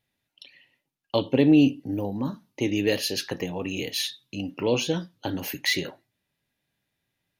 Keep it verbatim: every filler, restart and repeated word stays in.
El Premi Noma té diverses categories, inclosa la no ficció.